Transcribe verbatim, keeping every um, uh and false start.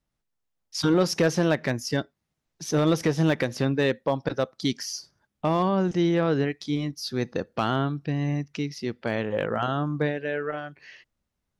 Son los que hacen la canción. Son los que hacen la canción de Pump It Up Kicks. All the other kids with the pump it kicks, you better run, better run.